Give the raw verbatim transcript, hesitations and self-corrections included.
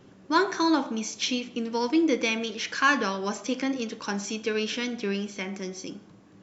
One count of mischief involving the damaged car door was taken into consideration during sentencing